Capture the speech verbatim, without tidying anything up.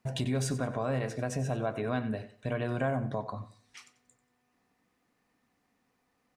Adquirió superpoderes gracias al Batiduende, pero le duraron poco.